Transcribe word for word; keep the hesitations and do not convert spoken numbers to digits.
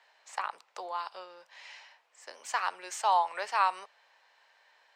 สามตัวเออซึ่งสามหรือสองด้วยซ้ำ